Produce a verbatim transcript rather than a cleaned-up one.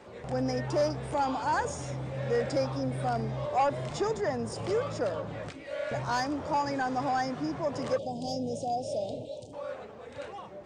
When they take from us, they're taking from our children's future. I'm calling on the Hawaiian people to get behind this also.